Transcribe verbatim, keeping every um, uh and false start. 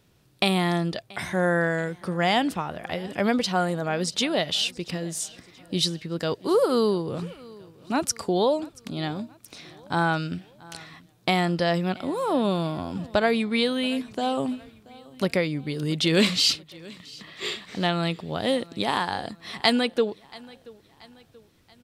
And her grandfather, I, I remember telling them I was Jewish because usually people go, ooh, that's cool, you know. Um, and uh, he went, ooh, but are you really, though? Like, are you really Jewish? And I'm like, what? Yeah. And like the...